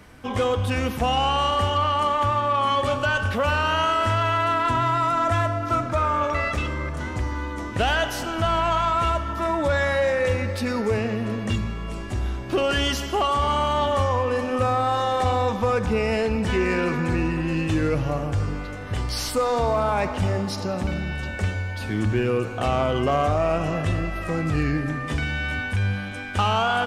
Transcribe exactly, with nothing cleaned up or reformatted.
Go too far with that crowd at the bar. That's not the way to win. Please fall in love again. Give me your heart so I can start to build our life anew. I